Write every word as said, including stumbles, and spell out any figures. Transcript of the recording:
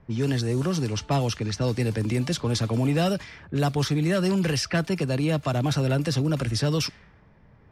millones de euros de los pagos que el Estado tiene pendientes con esa comunidad, la posibilidad de un rescate quedaría para más adelante, según ha precisado su